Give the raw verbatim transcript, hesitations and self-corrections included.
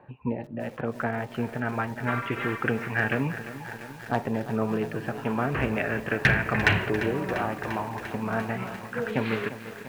Nè đại trâu ca chiên tân nam bánh nam chu chu kêu sung hà rấm ai tân nè thằng lì tu sắp nhầm bán hay nè đại trâu ca cầm mỏng tu dưới và ai cầm mỏng một nhầm bán đây các nhầm mình